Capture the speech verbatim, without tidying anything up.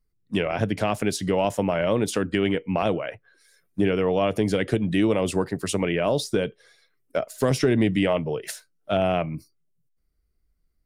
you know, I had the confidence to go off on my own and start doing it my way. You know, there were a lot of things that I couldn't do when I was working for somebody else that uh, frustrated me beyond belief. Um,